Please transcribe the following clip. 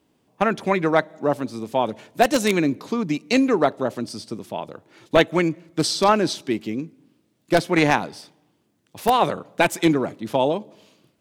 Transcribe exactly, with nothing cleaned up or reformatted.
one hundred twenty direct references to the Father. That doesn't even include the indirect references to the Father. Like when the Son is speaking, guess what he has? A Father. That's indirect. You follow?